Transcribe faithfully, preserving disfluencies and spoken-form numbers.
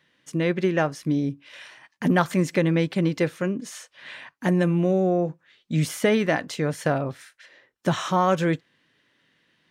Nobody loves me and nothing's going to make any difference. And the more you say that to yourself, the harder it